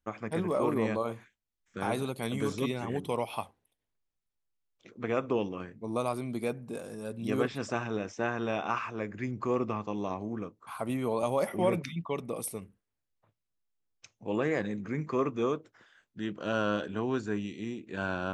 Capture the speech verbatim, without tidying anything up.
رحنا حلو قوي كاليفورنيا. والله. عايز اقول فاهم لك يعني نيويورك دي بالظبط انا هموت يعني. واروحها. بجد والله. والله العظيم بجد آه، يا نيويورك. باشا سهلة سهلة، أحلى جرين كارد هطلعهولك. حبيبي والله، هو ايه حوار ولك الجرين كارد ده اصلا؟ والله يعني الجرين كارد دوت بيبقى اللي هو زي ايه،